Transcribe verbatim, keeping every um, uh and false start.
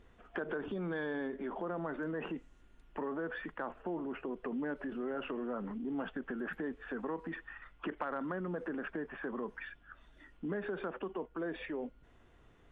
Καταρχήν, η χώρα μας δεν έχει προοδεύσει καθόλου στο τομέα της δωρεάς οργάνων. Είμαστε τελευταίοι της Ευρώπης και παραμένουμε τελευταίοι της Ευρώπης. Μέσα σε αυτό το πλαίσιο